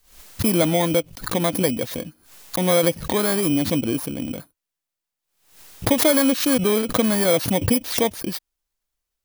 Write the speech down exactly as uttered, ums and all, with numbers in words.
Illamåendet kommer att lägga sig. Om några veckor är det ingen som bryr sig längre. På följande sidor kommer jag göra små pitstops i